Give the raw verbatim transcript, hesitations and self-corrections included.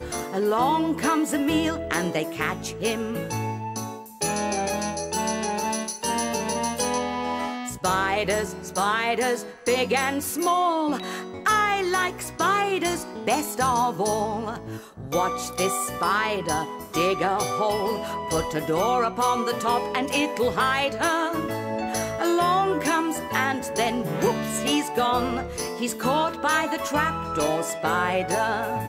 Along comes Emile and they catch him. Spiders, spiders, big and small, I like spiders best of all. Watch this spider dig a hole, put a door upon the top and it'll hide her. Along comes and then whoops, he's gone. He's caught by the trapdoor spider.